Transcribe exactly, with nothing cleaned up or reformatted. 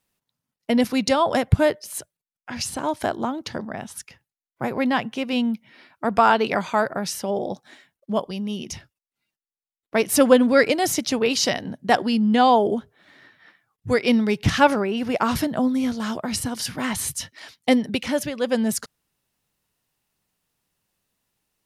And if we don't, it puts ourselves at long-term risk, right? We're not giving our body, our heart, our soul what we need, right? So when we're in a situation that we know we're in recovery, we often only allow ourselves rest. And because we live in this